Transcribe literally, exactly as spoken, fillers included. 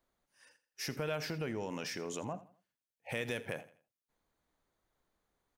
Şüpheler şurada yoğunlaşıyor o zaman. H D P.